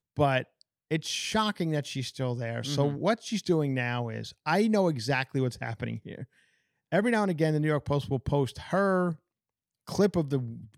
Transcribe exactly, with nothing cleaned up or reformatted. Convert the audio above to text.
but it's shocking that she's still there. Mm-hmm. So what she's doing now is, I know exactly what's happening here. Every now and again, the New York Post will post her clip of the